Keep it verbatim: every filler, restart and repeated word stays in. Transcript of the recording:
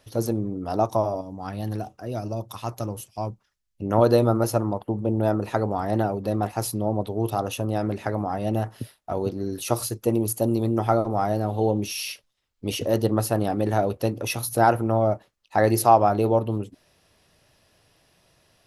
مش لازم علاقة معينة، لا أي علاقة حتى لو صحاب. إن هو دايما مثلا مطلوب منه يعمل حاجة معينة، أو دايما حاسس إن هو مضغوط علشان يعمل حاجة معينة، أو الشخص التاني مستني منه حاجة معينة وهو مش مش قادر مثلا يعملها، أو التاني الشخص التاني عارف إن هو الحاجة دي صعبة عليه برضه،